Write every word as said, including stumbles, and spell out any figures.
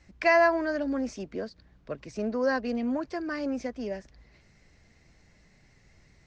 cada uno de los municipios, porque sin duda vienen muchas más iniciativas